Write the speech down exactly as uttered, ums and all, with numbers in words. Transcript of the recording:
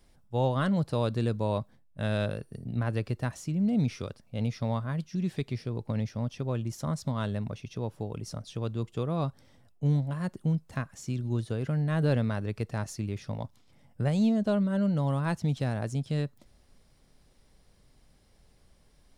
واقعا متعادل با مدرک تحصیلیم نمیشد. یعنی شما هر جوری فکرشو بکنی، شما چه با لیسانس معلم باشی، چه با فوق لیسانس، چه با دکترا، اونقدر اون تاثیرگذاری رو نداره مدرک تحصیلی شما. و این مقدار منو ناراحت میکرد از اینکه